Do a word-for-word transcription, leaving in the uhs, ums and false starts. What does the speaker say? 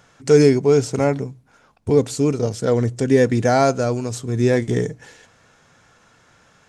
Historia que puede sonar un poco absurda, o sea, una historia de pirata, uno asumiría que